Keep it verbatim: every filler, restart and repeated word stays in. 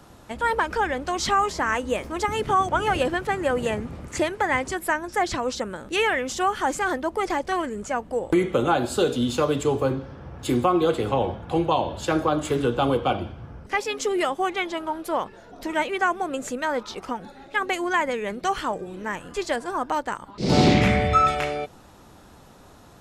上一版客人都超傻眼，文章一 po， 网友也纷纷留言：钱本来就脏，在吵什么？也有人说，好像很多柜台都有领教过。由于本案涉及消费纠纷，警方了解后通报相关权责单位办理。开心出游或认真工作，突然遇到莫名其妙的指控，让被诬赖的人都好无奈。记者曾好报道。